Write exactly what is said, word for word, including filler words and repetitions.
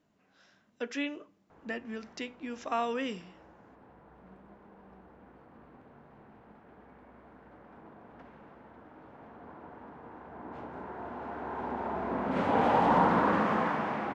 A train that will take you far away.